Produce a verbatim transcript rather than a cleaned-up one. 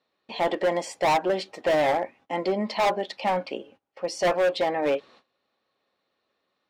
had been established there and in Talbot County for several generations.